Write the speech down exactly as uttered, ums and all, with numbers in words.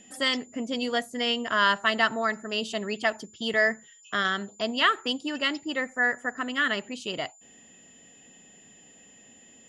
Listen, continue listening, uh, find out more information, reach out to Peter. Um, and yeah, thank you again, Peter, for, for coming on. I appreciate it.